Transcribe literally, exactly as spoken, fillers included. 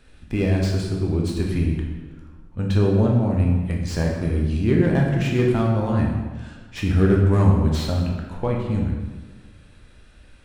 the asses to the woods to feed, until one morning, exactly a year after she had found the lion, she heard a groan which sounded quite human.